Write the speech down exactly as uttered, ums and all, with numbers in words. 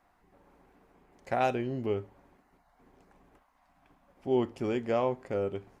Caramba! Pô, que legal, cara.